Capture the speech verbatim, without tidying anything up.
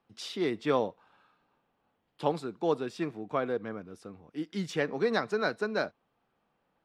一切就从此过着幸福快乐美满的生活。以以前我跟你讲，真的真的，